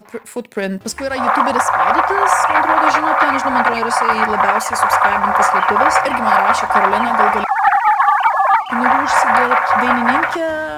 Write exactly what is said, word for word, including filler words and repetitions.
Footprint. Paskui yra YouTuberis Vaidytis, man atrodo, žinote, nežinau, man atrodo, jisai labiausiai subscribintas lietuvis. Irgi man rašė Karolina, gal gali pinigų užsidirbt dainininkė.